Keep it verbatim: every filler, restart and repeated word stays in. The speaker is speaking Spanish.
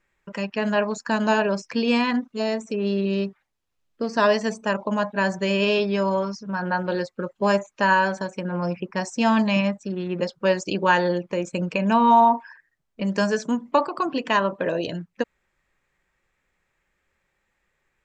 porque hay que andar buscando a los clientes y tú sabes estar como atrás de ellos, mandándoles propuestas, haciendo modificaciones y después igual te dicen que no. Entonces, un poco complicado, pero bien.